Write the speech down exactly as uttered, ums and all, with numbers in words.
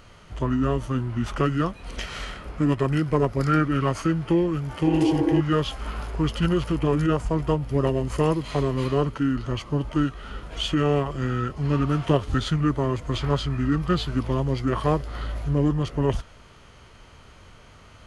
actualidad en Vizcaya, pero también para poner el acento en todas aquellas cuestiones que todavía faltan por avanzar para lograr que el transporte sea eh, un elemento accesible para las personas invidentes y que podamos viajar y movernos por las